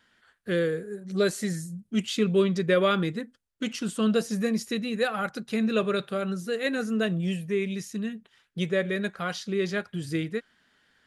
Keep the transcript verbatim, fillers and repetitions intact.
la siz üç yıl boyunca devam edip üç yıl sonunda sizden istediği de artık kendi laboratuvarınızda en azından yüzde ellisinin giderlerini karşılayacak düzeyde